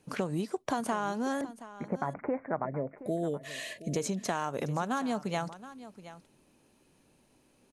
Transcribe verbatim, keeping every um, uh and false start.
그런 위급한 상황은 이제 많이 케이스가 많이 없고, 이제 진짜 웬만하면 그냥